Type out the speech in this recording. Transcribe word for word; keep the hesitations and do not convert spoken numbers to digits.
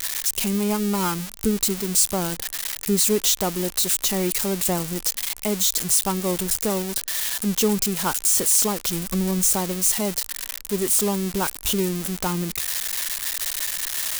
came a young man, booted and spurred, whose rich doublet of cherry-coloured velvet, edged and spangled with gold, and jaunty hat set slightly on one side of his head, with its long black plume and diamond.